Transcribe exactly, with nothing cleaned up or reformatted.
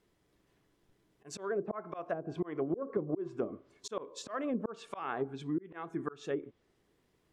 And so we're going to talk about that this morning, the work of wisdom. So starting in verse five, as we read down through verse eight,